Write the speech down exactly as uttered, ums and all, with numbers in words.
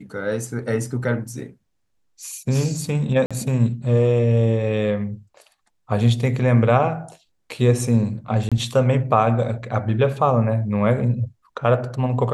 É isso, é isso que eu quero dizer. Sim, sim, e assim, é, a gente tem que lembrar que, assim, a gente também paga, a Bíblia fala, né? Não é, o cara tá tomando